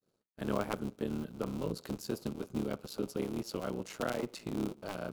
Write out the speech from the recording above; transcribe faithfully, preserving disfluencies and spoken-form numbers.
I know I haven't been the most consistent with new episodes lately, so I will try to uh,